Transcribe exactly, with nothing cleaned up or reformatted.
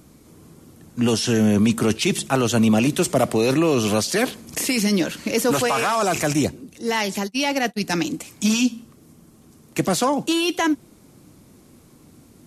los eh, microchips a los animalitos para poderlos rastrear? Sí, señor. Eso ¿Los fue... pagaba la alcaldía? La alcaldía gratuitamente. ¿Y qué pasó? Y también...